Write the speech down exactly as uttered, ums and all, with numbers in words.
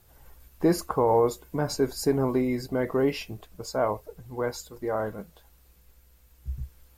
This caused massive Sinhalese migration to the south and west of the island.